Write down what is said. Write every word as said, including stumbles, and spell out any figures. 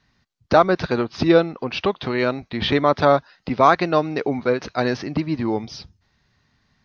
Damit reduzieren und strukturieren die Schemata die wahrgenommene Umwelt eines Individuums.